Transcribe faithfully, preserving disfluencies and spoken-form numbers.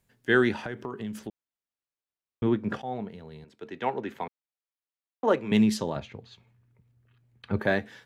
very hyper-influential. We can call them aliens, but they don't really function like mini celestials. Okay,